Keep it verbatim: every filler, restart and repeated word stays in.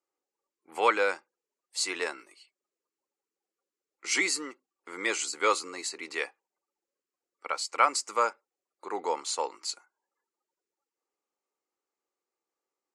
Воля Вселенной. Жизнь в межзвездной среде. Пространство кругом Солнца.